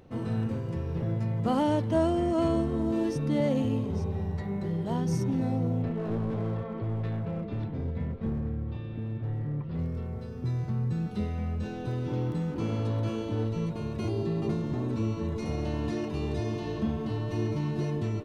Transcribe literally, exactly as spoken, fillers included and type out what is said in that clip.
But those days will last no more.